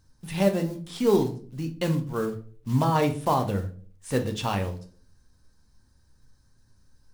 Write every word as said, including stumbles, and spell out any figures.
"If heaven killed the emperor, my father," said the child.